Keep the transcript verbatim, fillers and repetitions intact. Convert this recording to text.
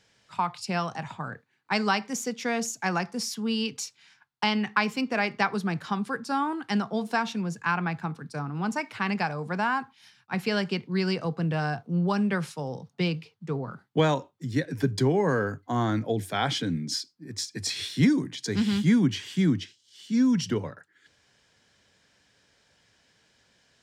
cocktail at heart. I like the citrus. I like the sweet. And I think that I that was my comfort zone. And the old fashioned was out of my comfort zone. And once I kind of got over that, I feel like it really opened a wonderful big door. Well, yeah, the door on old fashions, it's it's huge. It's a mm-hmm. huge, huge, huge door.